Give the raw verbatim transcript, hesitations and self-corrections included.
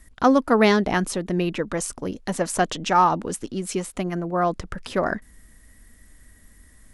"I'll look around," answered the Major briskly, as if such a job was the easiest thing in the world to procure.